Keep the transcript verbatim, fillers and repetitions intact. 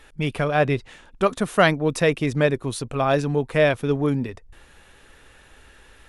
Miko added, "Doctor Frank will take his medical supplies and will care for the wounded."